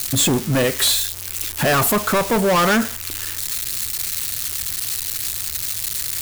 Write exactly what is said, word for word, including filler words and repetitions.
soup mix, half a cup of water,